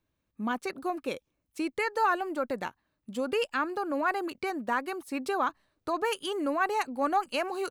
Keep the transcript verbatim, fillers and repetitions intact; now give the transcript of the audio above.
ᱢᱟᱪᱮᱫ ᱜᱚᱢᱠᱮ, ᱪᱤᱛᱟᱹᱨ ᱫᱚ ᱟᱞᱚᱢ ᱡᱚᱴᱮᱫᱟ ! ᱡᱩᱫᱤ ᱟᱢ ᱫᱚ ᱱᱚᱣᱟᱨᱮ ᱢᱤᱫᱴᱟᱝ ᱫᱟᱜ ᱮᱢ ᱥᱤᱨᱡᱟᱹᱣᱟ ᱛᱚᱵᱮ ᱤᱧ ᱱᱚᱣᱟ ᱨᱮᱭᱟᱜ ᱜᱚᱱᱚᱝ ᱮᱢ ᱦᱩᱭᱩᱜ ᱛᱤᱧᱟ ᱾